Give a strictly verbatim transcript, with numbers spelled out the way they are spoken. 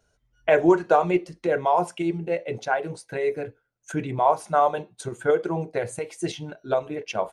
Er wurde damit der maßgebende Entscheidungsträger für die Maßnahmen zur Förderung der sächsischen Landwirtschaft.